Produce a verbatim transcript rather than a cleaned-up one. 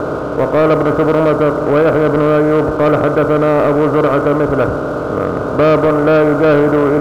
وقال ابن شبرمة ويحيى بن أيوب قال حدثنا أبو زرعة مثله. باب لا يجاهد